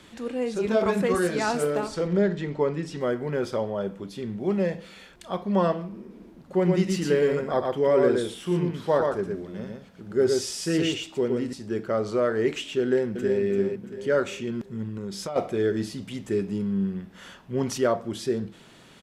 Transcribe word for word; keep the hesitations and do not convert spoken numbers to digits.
Durezi în profesia asta. Să, să mergi în condiții mai bune sau mai puțin bune. Acum, condițiile, condițiile actuale, actuale sunt foarte bune. Găsești condiții de cazare excelente, chiar și în, în sate risipite din munții Apuseni.